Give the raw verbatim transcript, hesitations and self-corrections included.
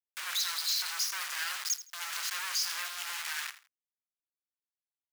Per als estudis teatrals, me'n refeu al servei militar.